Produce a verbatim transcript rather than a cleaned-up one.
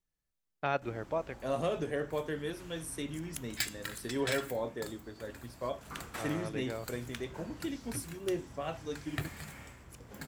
Ah, do Harry Potter? Aham, uhum, do Harry Potter mesmo, mas seria o Snape, né? Não seria o Harry Potter ali, o personagem principal. Seria ah, o Snape, legal. Pra entender como que ele conseguiu levar tudo aquilo